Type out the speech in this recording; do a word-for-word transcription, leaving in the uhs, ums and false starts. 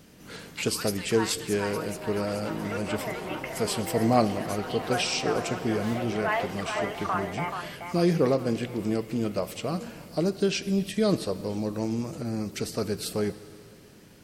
przedstawicielskie, które będzie kwestią formalną, ale to też oczekujemy dużej aktywności od tych ludzi. No ich rola będzie głównie opiniodawcza, ale też inicjująca, bo mogą przedstawiać swoje